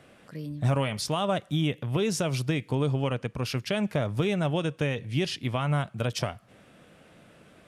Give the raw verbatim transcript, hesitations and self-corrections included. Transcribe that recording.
Україні. Героям слава. І ви завжди, коли говорите про Шевченка, ви наводите вірш Івана Драча.